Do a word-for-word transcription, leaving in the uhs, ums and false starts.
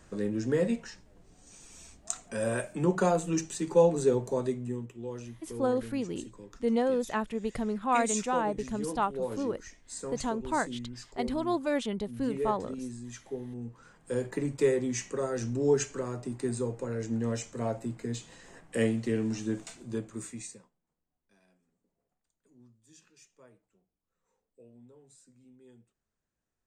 Além dos médicos. Uh, no caso dos psicólogos, é o código deontológico. Flow freely. The nose, after becoming hard and dry, becomes stopped with fluid. The tongue parched, and total aversion to food follows. Como uh, critérios para as boas práticas ou para as melhores práticas em termos de, de profissão. Uh, o desrespeito ou o não seguimento